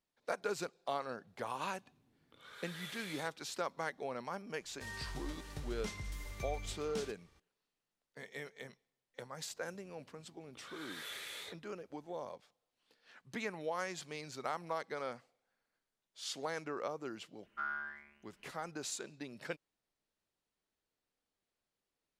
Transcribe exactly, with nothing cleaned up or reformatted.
That doesn't honor God. And you do, you have to step back going, am I mixing truth with falsehood? And am, am, am I standing on principle and truth and doing it with love? Being wise means that I'm not going to slander others with, with condescending